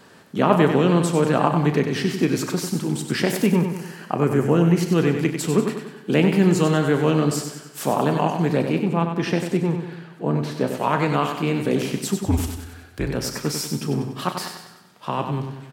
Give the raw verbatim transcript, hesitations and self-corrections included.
Ja, wir wollen uns heute Abend mit der Geschichte des Christentums beschäftigen, aber wir wollen nicht nur den Blick zurücklenken, sondern wir wollen uns vor allem auch mit der Gegenwart beschäftigen und der Frage nachgehen, welche Zukunft denn das Christentum hat, haben